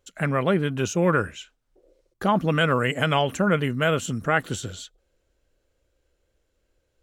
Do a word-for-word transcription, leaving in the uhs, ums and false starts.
and related disorders. Complementary and alternative medicine practices.